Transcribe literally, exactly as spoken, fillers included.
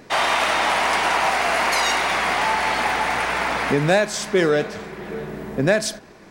In that spirit, in that